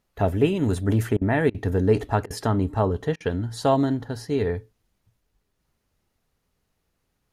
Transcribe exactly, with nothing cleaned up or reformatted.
Tavleen was briefly married to the late Pakistani politician Salman Taseer.